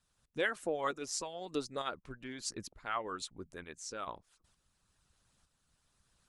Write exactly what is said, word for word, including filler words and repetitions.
Therefore, the soul does not produce its powers within itself.